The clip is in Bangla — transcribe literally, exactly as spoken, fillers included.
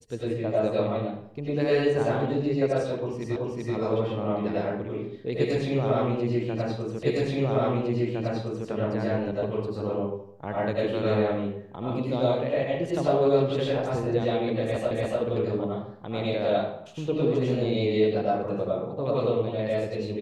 স্পেসিফিক কাজ দেওয়া হয় না। কিন্তু দেখা যাচ্ছে আমি যদি যে কাজটা করতেছি করতেছি ভালোবাসা আমি দাঁড় করি, এই ক্ষেত্রে কিন্তু আমি যে যে কাজ করতেছি ক্ষেত্রে কিন্তু আমি যে যে কাজ করতেছি ওটা আমি জানি না। তারপর হচ্ছে ধরো আর্টটা কিভাবে আমি আমি কিন্তু অ্যাটলিস্ট আমার বলা বিষয়ে আসছে যে আমি এটা মেসাপ মেসাপ করে ফেলবো না, আমি একটা সুন্দর পজিশনে নিয়ে গিয়ে দাঁড় করতে পারবো। অথবা ধরো কোনো একটা